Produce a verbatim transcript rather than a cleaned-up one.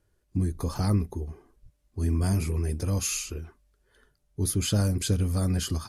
Mój kochanku, mój mężu najdroższy, usłyszałem przerywane szlochami.